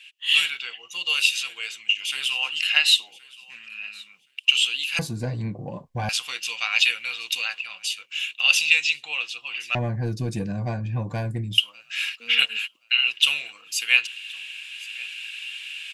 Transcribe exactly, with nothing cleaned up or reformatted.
对对对，我做的其实我也这么觉得，所以说一开始我嗯，就是一开始在英国我还是会做饭，而且那时候做的还挺好吃。然后新鲜劲过了之后，就慢慢开始做简单的饭，就像我刚才跟你说的，就是中午随便。